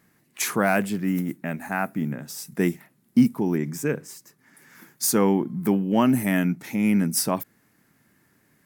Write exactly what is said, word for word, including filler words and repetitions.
tragedy and happiness. They equally exist. So the one hand, pain and suffering